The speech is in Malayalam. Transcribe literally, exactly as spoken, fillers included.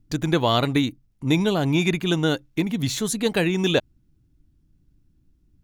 സിസ്റ്റത്തിന്റെ വാറന്റി നിങ്ങൾ അംഗീകരിക്കില്ലെന്ന് എനിക്ക് വിശ്വസിക്കാൻ കഴിയുന്നില്ല.